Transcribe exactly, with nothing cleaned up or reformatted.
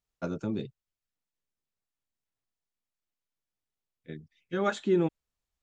também. É. Eu acho que não.